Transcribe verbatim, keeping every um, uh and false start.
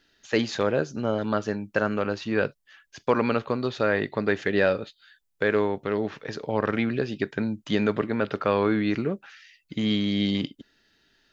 seis horas nada más entrando a la ciudad. Es por lo menos cuando hay, cuando hay feriados. Pero, pero uf, es horrible, así que te entiendo porque me ha tocado vivirlo.